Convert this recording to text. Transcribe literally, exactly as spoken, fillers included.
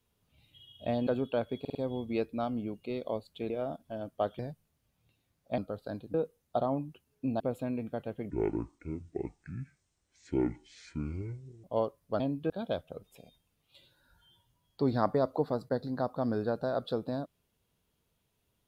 And का जो traffic है वो वियतनाम, यूके, ऑस्ट्रेलिया, पाकिस्तान है and percent around nine percent इनका ट्रैफिक डायरेक्ट है, बाकी सर्च से है और वन का रेफरल से है। तो यहाँ पे आपको फर्स्ट बैकलिंक आपका मिल जाता है। अब चलते हैं